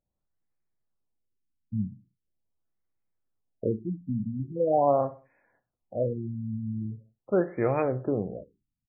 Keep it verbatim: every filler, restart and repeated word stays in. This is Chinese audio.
嗯，我自己的话，嗯，最喜欢的电影。